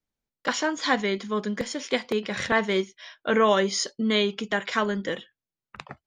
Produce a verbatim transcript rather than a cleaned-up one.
Gallant hefyd fod yn gysylltiedig â chrefydd yr oes neu gyda'r calendr.